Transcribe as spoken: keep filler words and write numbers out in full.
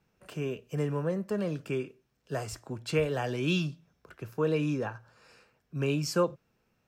que en el momento en el que la escuché, la leí, porque fue leída, me hizo